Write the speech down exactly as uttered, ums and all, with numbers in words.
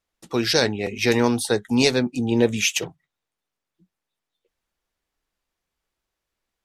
spojrzenie zionące gniewem i nienawiścią.